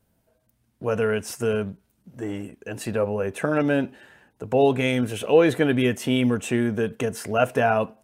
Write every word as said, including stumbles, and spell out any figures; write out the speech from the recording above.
whether it's the, the N C double A tournament, the bowl games, there's always going to be a team or two that gets left out